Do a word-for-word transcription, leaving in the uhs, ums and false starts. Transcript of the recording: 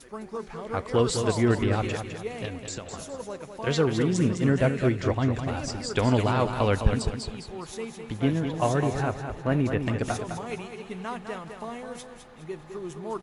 how close to the viewer to the object, and so on. There's a reason that introductory drawing classes don't allow colored pencils. Beginners already have plenty to think about.